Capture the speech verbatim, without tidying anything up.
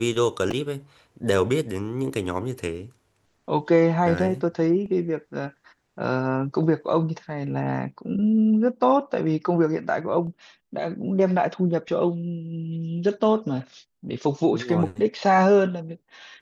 video clip ấy đều biết đến những cái nhóm như thế. Ok, hay đấy. Đấy. Tôi thấy cái việc ờ, ờ, công việc của ông như thế này là cũng rất tốt, tại vì công việc hiện tại của ông đã cũng đem lại thu nhập cho ông rất tốt mà, để phục vụ cho Đúng cái rồi. mục đích xa hơn là việc